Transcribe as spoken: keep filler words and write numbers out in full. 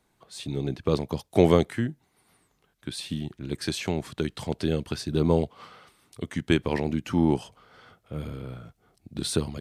s'il n'en était pas encore convaincu, que si l'accession au fauteuil trente et un précédemment occupé par Jean Dutour euh, de Sœur